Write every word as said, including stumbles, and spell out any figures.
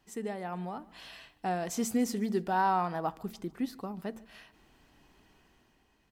c'est derrière moi. Euh, si ce n'est celui de ne pas en avoir profité plus, quoi, en fait.